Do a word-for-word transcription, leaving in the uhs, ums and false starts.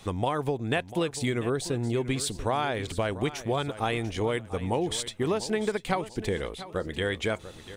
the Marvel Netflix universe, and you'll be surprised by which one I enjoyed the most. You're listening to The Couch Potatoes. Brett McGarry, Jeff.